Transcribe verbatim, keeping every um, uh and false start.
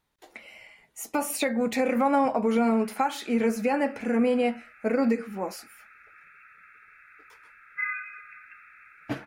"Spostrzegł czerwoną, oburzoną twarz i rozwiane promienie rudych włosów."